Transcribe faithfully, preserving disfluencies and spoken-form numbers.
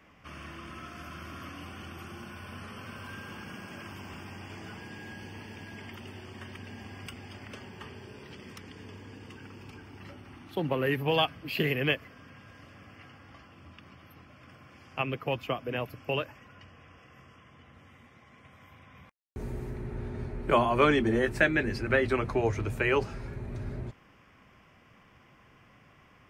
It's unbelievable, that machine, isn't it? And the quad strap being able to pull it. You know, I've only been here ten minutes and I bet he's done a quarter of the field.